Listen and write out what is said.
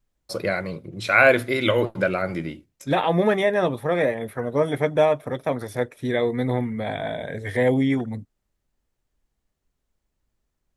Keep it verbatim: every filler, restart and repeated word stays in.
يعني مش عارف ايه العقدة اللي عندي دي. لا عموما يعني انا بتفرج، يعني في رمضان اللي فات ده اتفرجت على مسلسلات كتير قوي، منهم آه، الغاوي